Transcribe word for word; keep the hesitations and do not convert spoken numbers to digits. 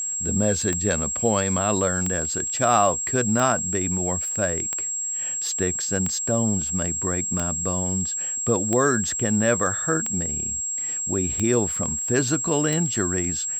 The message in a poem I learned as a child could not be more fake. Sticks and stones may break my bones, but words can never hurt me. We heal from physical injuries